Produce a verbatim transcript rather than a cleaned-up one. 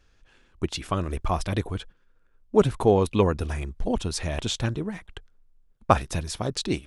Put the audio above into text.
which he finally passed adequate, would have caused Laura Delane Porter's hair to stand erect. But it satisfied Steve.